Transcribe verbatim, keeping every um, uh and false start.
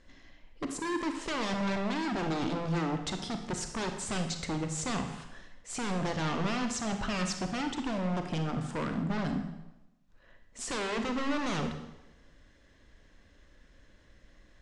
It's neither fair nor neighbourly in you to keep this great saint to yourself, seeing that our lives may pass without again looking on a foreign woman." So they were allowed